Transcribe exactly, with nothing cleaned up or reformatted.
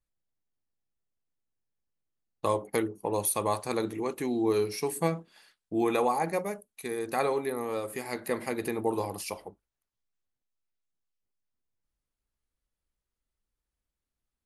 طب حلو، خلاص هبعتها لك دلوقتي وشوفها، ولو عجبك آه، تعالى قول لي، انا في حاجة كام حاجة تاني برضه هرشحهم.